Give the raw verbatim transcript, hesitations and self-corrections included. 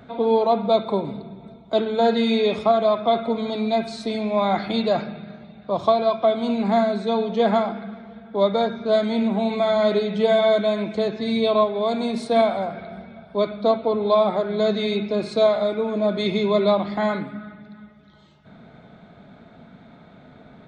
اتقوا ربكم الذي خلقكم من نفس واحدة وخلق منها زوجها وبث منهما رجالا كثيرا ونساء واتقوا الله الذي تساءلون به والأرحام